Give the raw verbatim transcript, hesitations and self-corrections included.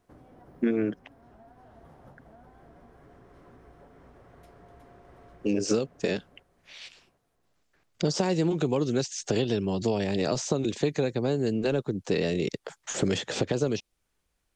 إمم. بالضبط يعني. بس عادي ممكن برضه الناس تستغل الموضوع، يعني أصلًا الفكرة كمان إن أنا كنت يعني في مش في كذا